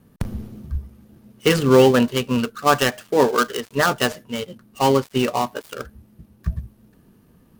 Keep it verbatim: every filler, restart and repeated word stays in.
His role in taking the project forward is now designated Policy Officer.